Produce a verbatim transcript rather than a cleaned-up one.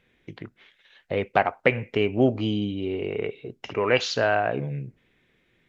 y tu- eh, parapente, buggy, eh, tirolesa, hay un